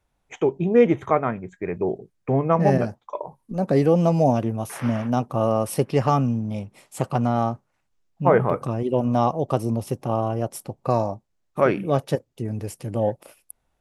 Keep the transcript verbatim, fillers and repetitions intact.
ちょっとイメージつかないんですけれど、どんなもんなんでええ、すか？なんかいろんなもんありますね。なんか赤飯に魚はいはい。んとかいろんなおかず乗せたやつとか、はい。ワチェって言うんですけど、